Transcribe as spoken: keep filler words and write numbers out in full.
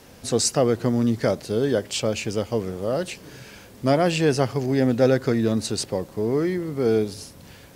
Co stałe komunikaty, jak trzeba się zachowywać. Na razie zachowujemy daleko idący spokój.